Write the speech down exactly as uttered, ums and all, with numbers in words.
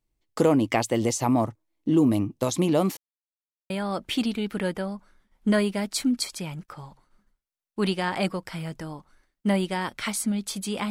Crónicas del desamor, Lumen dos mil once. 피리를 불어도 너희가 춤추지 않고 우리가 애곡하여도 너희가 가슴을 치지 않